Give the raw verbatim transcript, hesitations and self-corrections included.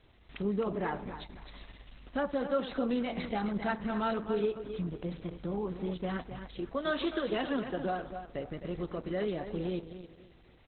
Tudo bravo. Tatăl tău și cu mine te-am mâncat hamalul cu ei timp de peste douăzeci de ani și cunoști tu de ajuns că doar te-ai petrecut copilăria cu ei.